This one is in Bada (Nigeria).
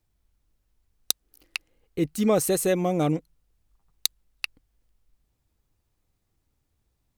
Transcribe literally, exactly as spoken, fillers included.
Iti ma sese manganu